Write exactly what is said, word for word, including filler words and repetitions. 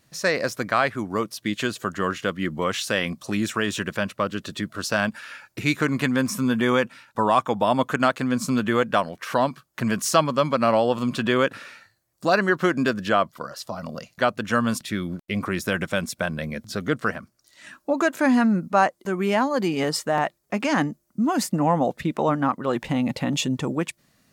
Say, as the guy who wrote speeches for George W. Bush saying, please raise your defense budget to two percent, he couldn't convince them to do it. Barack Obama could not convince them to do it. Donald Trump convinced some of them, but not all of them to do it. Vladimir Putin did the job for us, finally. Got the Germans to increase their defense spending. So good for him. Well, good for him. But the reality is that, again, most normal people are not really paying attention to which